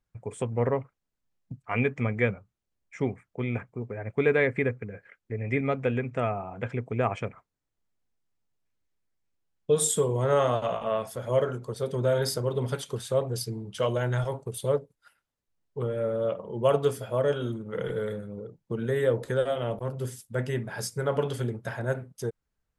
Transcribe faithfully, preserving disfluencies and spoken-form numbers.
كورسات بره على النت مجانا. شوف كل يعني كل ده يفيدك في الاخر، لان دي الماده اللي انت داخل الكليه عشانها. بص، هو انا في حوار الكورسات وده أنا لسه برضو ما خدتش كورسات، بس ان شاء الله يعني هاخد كورسات. و- وبرضو في حوار ال- آه، الكليه وكده، انا برضو في باجي بحس ان انا برضو في الامتحانات